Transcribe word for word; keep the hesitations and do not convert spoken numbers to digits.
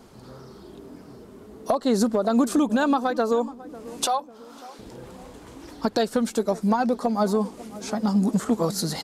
Okay, super. Dann gut Flug, ne? Mach weiter so. Ciao. Hat gleich fünf Stück auf Mal bekommen, also scheint nach einem guten Flug auszusehen.